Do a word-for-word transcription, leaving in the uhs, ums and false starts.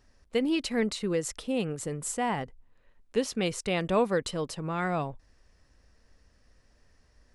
Then he turned to his kings and said, "This may stand over till tomorrow."